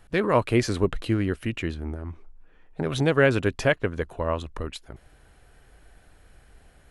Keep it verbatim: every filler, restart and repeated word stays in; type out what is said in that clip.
They were all cases with peculiar features in them, and it was never as a detective that Quarles approached them.